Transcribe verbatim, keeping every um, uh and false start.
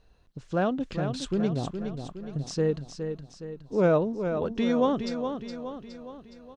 The flounder came flounder swimming, up, swimming up and said, said, said, "Well, well, what do you want? Do you want? Do you want? Do you want?